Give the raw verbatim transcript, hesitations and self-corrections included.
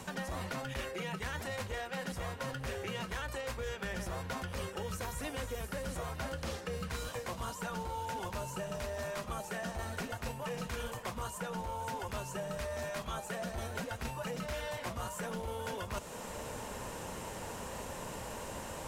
Me I can't take care of it. Me I can't take with me. Oh, sassy me get crazy. Oh, myself, oh, myself, myself. Oh, myself, oh, myself, myself. Oh, myself, oh, myself.